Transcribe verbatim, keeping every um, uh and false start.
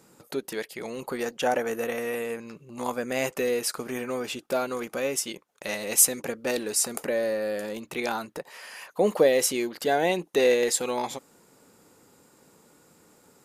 a tutti, perché comunque viaggiare, vedere nuove mete, scoprire nuove città, nuovi paesi è, è sempre bello, è sempre intrigante. Comunque sì, ultimamente sono,